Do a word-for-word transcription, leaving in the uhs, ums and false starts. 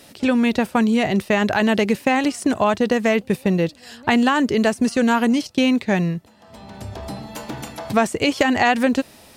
Kilometer von hier entfernt einer der gefährlichsten Orte der Welt befindet. Ein Land, in das Missionare nicht gehen können. Was ich an Adventist